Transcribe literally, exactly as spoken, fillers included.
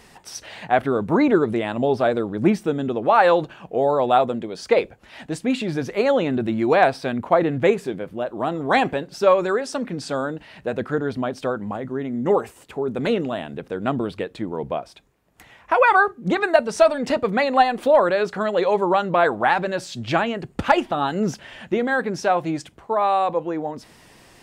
after a breeder of the animals either released them into the wild or allowed them to escape. The species is alien to the U S and quite invasive if let run rampant, so there is some concern that the critters might start migrating north toward the mainland if their numbers get too robust. However, given that the southern tip of mainland Florida is currently overrun by ravenous giant pythons, the American Southeast probably won't